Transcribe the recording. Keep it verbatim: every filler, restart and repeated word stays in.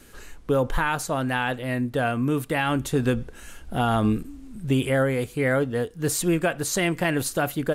we'll pass on that and uh, move down to the um, the area here. The, this we've got the same kind of stuff. You've got